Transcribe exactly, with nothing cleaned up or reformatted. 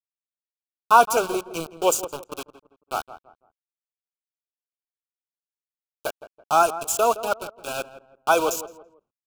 utterly impossible for the right. I, it so happened that I was